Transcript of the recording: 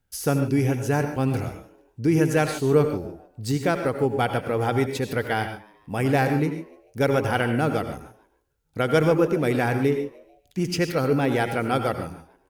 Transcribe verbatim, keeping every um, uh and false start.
सन् दुई हजार पन्ध्र दुई हजार सोह्रको जिका प्रकोपबाट प्रभावित क्षेत्रका महिलाहरूले गर्भधारण नगर्न र गर्भवती महिलाहरूले ती क्षेत्रहरूमा यात्रा नगर्न